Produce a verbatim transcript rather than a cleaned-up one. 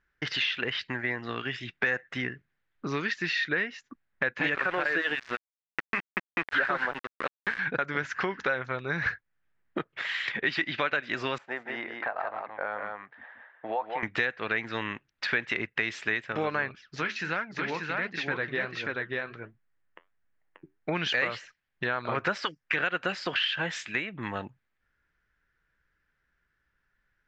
richtig schlechten wählen, so richtig bad deal. So richtig schlecht? Attack ja, kann auch Serie sein. Ja, Mann. Ja, du bist guckt einfach, ne? Ich, ich wollte eigentlich sowas nehmen wie, keine Ahnung, ähm, Walking Dead oder irgend so ein twenty-eight Days Later. Boah, nein. Sowas. Soll ich dir sagen? Soll ich dir sagen? Ich wäre da gern, ich wäre da gern drin. Ohne Spaß. Echt? Ja, Mann. Aber das ist doch, gerade das ist doch scheiß Leben, Mann.